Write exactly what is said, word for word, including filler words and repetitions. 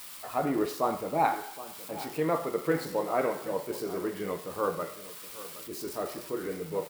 how do you respond to that? And she came up with a principle, and I don't know if this is original to her, but this is how she put it in the book.